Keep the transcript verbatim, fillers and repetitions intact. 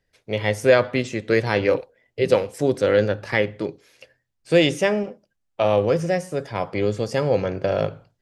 你还是要必须对他有一种负责任的态度。所以像呃，我一直在思考，比如说像我们的。